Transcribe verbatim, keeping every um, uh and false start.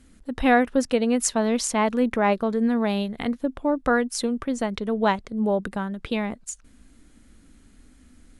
The parrot was getting its feathers sadly draggled in the rain, and the poor bird soon presented a wet and woebegone appearance.